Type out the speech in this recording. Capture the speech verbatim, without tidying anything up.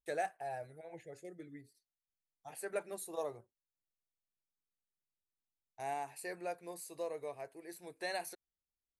لا، هو مش مشهور بلويس. هحسب لك نص درجة. هحسب لك نص درجة، هتقول اسمه التاني. هحسب